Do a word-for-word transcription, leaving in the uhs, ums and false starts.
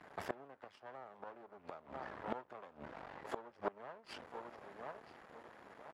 feu una cassola amb oli abundant, molt calent. Feu els bunyols, feu els bunyols,